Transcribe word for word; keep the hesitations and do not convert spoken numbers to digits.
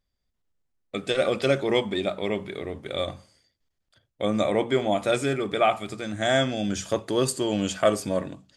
قلت لك قلت لك اوروبي، لا اوروبي اوروبي اه. قلنا اوروبي ومعتزل وبيلعب في توتنهام ومش خط وسط ومش حارس مرمى.